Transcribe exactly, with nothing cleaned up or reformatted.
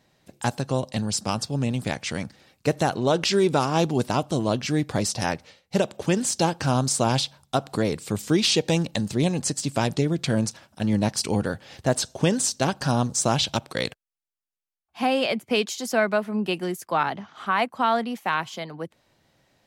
ethical, and responsible manufacturing. Get that luxury vibe without the luxury price tag. Hit up quince.com slash upgrade for free shipping and three sixty-five day returns on your next order. That's quince.com slash upgrade. Hey, it's Paige DeSorbo from Giggly Squad. High quality fashion with